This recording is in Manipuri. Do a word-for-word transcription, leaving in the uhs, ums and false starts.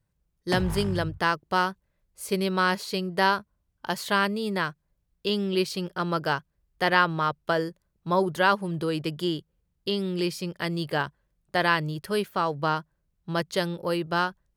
ꯂꯝꯖꯤꯡ ꯂꯝꯇꯥꯛꯄ ꯁꯤꯅꯦꯃꯥꯁꯤꯡꯗ ꯑꯁ꯭ꯔꯥꯅꯤꯅ ꯏꯪ ꯂꯤꯁꯤꯡ ꯑꯃꯒ ꯇꯔꯥꯃꯥꯄꯜ ꯃꯧꯗ꯭ꯔꯥꯍꯨꯝꯗꯣꯢꯗꯒꯤ ꯢꯪ ꯂꯤꯁꯤꯡ ꯑꯅꯤꯒ ꯇꯔꯥꯅꯤꯊꯣꯢ ꯐꯥꯎꯕ ꯃꯆꯪ ꯑꯣꯏꯕ